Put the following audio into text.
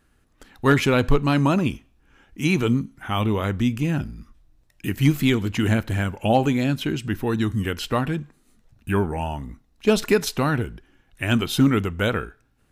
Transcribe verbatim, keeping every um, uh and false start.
Where should I put my money? Even, how do I begin? If you feel that you have to have all the answers before you can get started, you're wrong. Just get started, and the sooner the better.